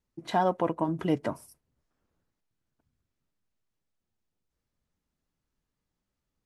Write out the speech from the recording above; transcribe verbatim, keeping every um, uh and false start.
Echado por completo.